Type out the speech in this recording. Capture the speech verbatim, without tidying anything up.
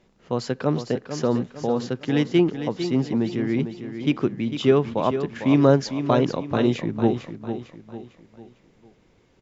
For, circumstan- some, for circulating obscene imagery, he could be jailed for up to three months, fined or punished with both.